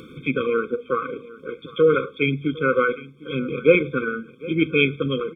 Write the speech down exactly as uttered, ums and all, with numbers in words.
gigahertz of fries. Right? To store that same two terabytes in a data center, you'd be paying something like